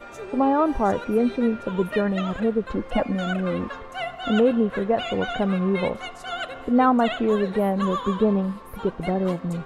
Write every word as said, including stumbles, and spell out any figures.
For my own part, the incidents of the journey had hitherto kept me amused, and made me forgetful of coming evils, but now my fears again were beginning to get the better of me.